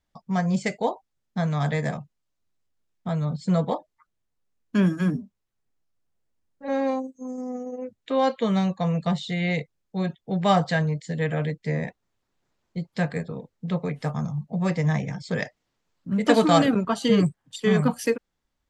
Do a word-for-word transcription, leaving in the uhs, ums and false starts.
まあ、ニセコあの、あれだよ。あの、スノボうんうん。うーんと、あとなんか昔、お、おばあちゃんに連れられて行ったけど、どこ行ったかな覚えてないや、それ。行ったこ私もね、とある。う昔、ん、うん、中学生ぐらい